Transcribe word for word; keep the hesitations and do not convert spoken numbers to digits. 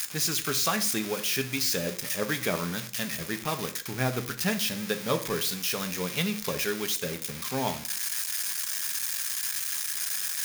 This is precisely what should be said to every government and every public, who have the pretension that no person shall enjoy any pleasure which they think wrong.